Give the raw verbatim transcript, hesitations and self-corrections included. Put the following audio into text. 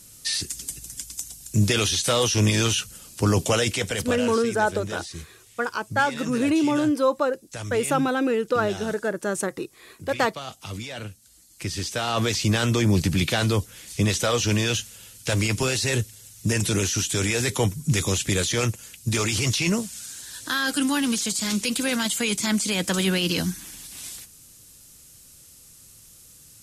de los Estados Unidos, por lo cual hay que prepararse म्हणून जात होता. पण आता गृहिणी म्हणून जो पैसा मला मिळतो आहे घर खर्चासाठी, तर त्या aviar que se está avecinando y multiplicando en Estados Unidos también puede ser dentro de sus teorías de, de conspiración de origen chino? Uh, good morning, Mister Chang. Thank you very much for your time today at W Radio.